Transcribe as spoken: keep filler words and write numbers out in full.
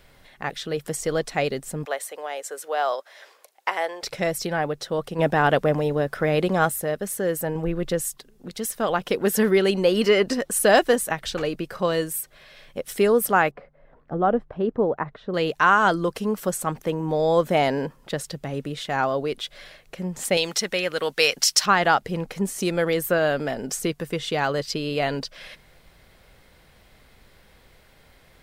actually facilitated some blessing ways as well. And Kirsty and I were talking about it when we were creating our services, and we were just we just felt like it was a really needed service, actually, because it feels like a lot of people actually are looking for something more than just a baby shower, which can seem to be a little bit tied up in consumerism and superficiality. And